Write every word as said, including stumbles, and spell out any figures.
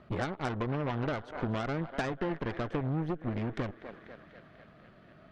ह्या आल्बमा वांगडाच कुमारान title ट्रॅकाचो music video केलो.